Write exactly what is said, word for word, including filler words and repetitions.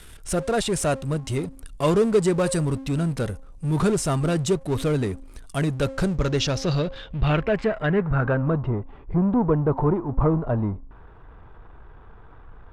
सतराशे सात मध्ये औरंगजेबाच्या मृत्यूनंतर मुघल साम्राज्य कोसळले आणि दख्खन प्रदेशासह भारताच्या अनेक भागांमध्ये हिंदू बंडखोरी उफाळून आली.